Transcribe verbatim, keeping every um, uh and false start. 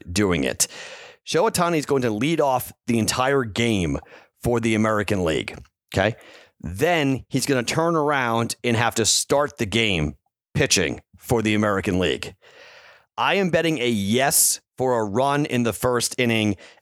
doing it. Shohei Ohtani is going to lead off the entire game for the American League. Okay. Then he's going to turn around and have to start the game pitching for the American League. I am betting a yes for a run in the first inning